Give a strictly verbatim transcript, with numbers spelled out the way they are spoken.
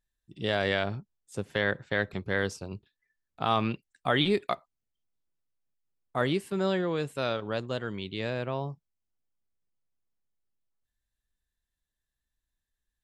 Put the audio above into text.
Yeah, yeah. It's a fair fair comparison. Um, are you are are you familiar with uh, Red Letter Media at all?